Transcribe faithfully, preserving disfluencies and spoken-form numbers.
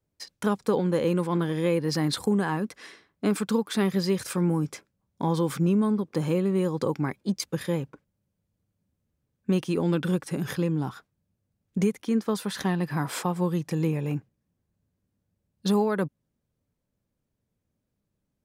trapte om de een of andere reden zijn schoenen uit en vertrok zijn gezicht vermoeid, alsof niemand op de hele wereld ook maar iets begreep. Mickey onderdrukte een glimlach. Dit kind was waarschijnlijk haar favoriete leerling. Ze hoorde